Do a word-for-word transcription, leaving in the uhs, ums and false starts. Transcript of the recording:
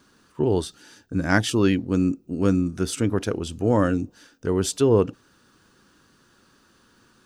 rules. And actually, when when the string quartet was born, there was still a